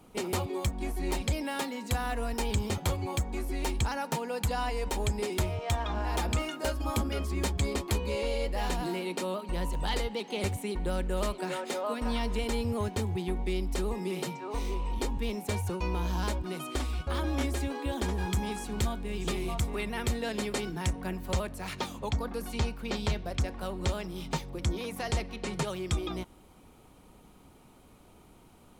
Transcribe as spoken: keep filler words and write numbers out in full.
Bongo kisi Nina lijaroni Bongo kisi Arakolo jaye pone I miss those moments we've been together. Let it go, ya se vale de que exito doka. Konya Jenny oh the way you've been to me. You've been so so my happiness. I miss you girl, I miss you my baby. When I'm lonely you in my comforter. Okoto si kwiye bataka ugoni. Kwenye isa lakiti joy mine.